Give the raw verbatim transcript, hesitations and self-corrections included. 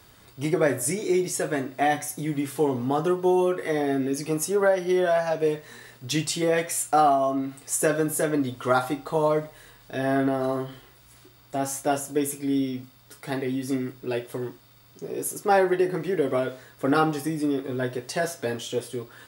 Gigabyte Z eighty-seven X U D four motherboard, and as you can see right here, I have a G T X um, seven seventy graphic card, and uh, that's that's basically kind of using like for it's, it's my everyday computer, but for now I'm just using it like a test bench just to